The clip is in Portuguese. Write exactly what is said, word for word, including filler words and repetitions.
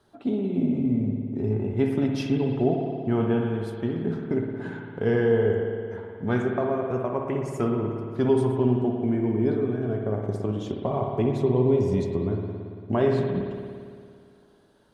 que é, refletir um pouco e olhando no espelho. É, mas eu tava, eu tava pensando, filosofando um pouco comigo mesmo, né? Naquela questão de tipo, ah, penso, logo existo, né? Mas